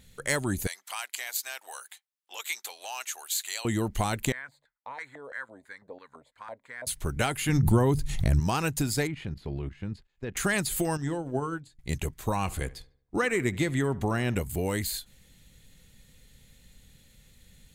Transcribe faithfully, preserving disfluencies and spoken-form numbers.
Everything Podcast Network. Looking to launch or scale your podcast? I Hear Everything delivers podcast production, growth, and monetization solutions that transform your words into profit. Ready to give your brand a voice?